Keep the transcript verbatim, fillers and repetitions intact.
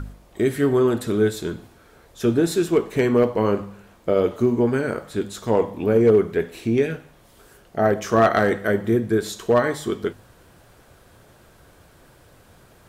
if you're willing to listen. So this is what came up on uh, Google Maps. It's called Laodicea. I try. I, I did this twice with the